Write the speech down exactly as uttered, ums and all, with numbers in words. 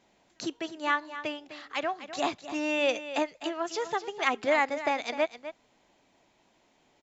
keeping young thing. I don't get it. And it was just something that I didn't understand. And then